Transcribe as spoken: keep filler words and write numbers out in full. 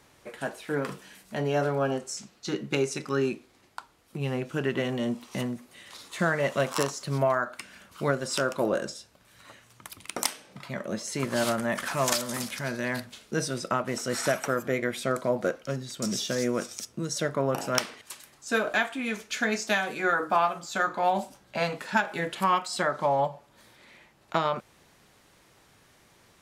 cut through, and the other one it's just basically, you know, you put it in and, and turn it like this to mark where the circle is. I can't really see that on that color. Let me try there. This was obviously set for a bigger circle, but I just wanted to show you what the circle looks like. So after you've traced out your bottom circle and cut your top circle, um,